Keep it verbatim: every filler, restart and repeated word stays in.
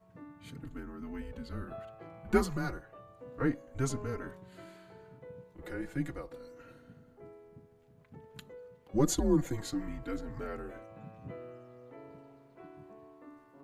should have been or the way you deserved. It doesn't matter, right? It doesn't matter. Okay, think about that. What someone thinks of me doesn't matter